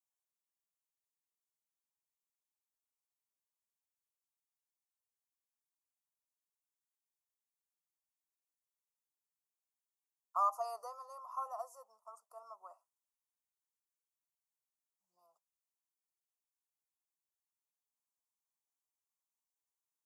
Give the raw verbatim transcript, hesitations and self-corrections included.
اه فهي دايما ليا محاولة ازيد من حروف الكلمة بواحد.